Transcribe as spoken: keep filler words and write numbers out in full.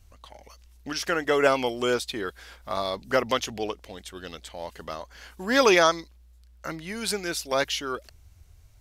I call it. We're just going to go down the list here. Uh, got a bunch of bullet points we're going to talk about. Really, I'm I'm using this lecture